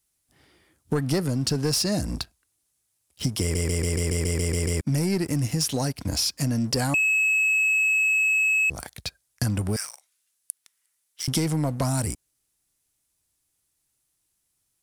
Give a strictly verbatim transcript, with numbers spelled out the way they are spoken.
were given to this end. He gave, made in his likeness and endowed intellect and will. He gave him a body